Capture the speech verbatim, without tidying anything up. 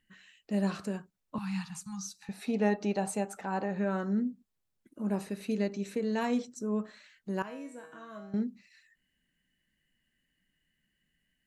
Der dachte, oh ja, das muss für viele, die das jetzt gerade hören, oder für viele, die vielleicht so leise ahnen,